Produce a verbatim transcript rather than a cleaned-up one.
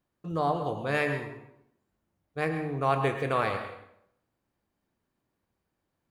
รุ่นน้องผมแม่ง แม่งนอนดึกไปหน่อย